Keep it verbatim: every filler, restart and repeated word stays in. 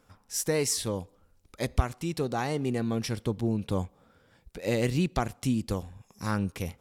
stesso è partito da Eminem a un certo punto, è ripartito anche,